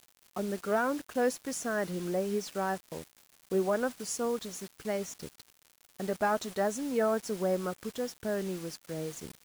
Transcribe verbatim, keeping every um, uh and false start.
On the ground close beside him lay his rifle, where one of the soldiers had placed it, and about a dozen yards away Maputa's pony was grazing.